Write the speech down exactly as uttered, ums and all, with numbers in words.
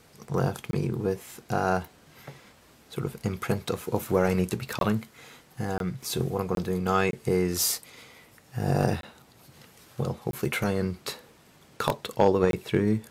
left me with a sort of imprint of, of where I need to be cutting. Um, so what I'm going to do now is, uh, well, hopefully try and cut all the way through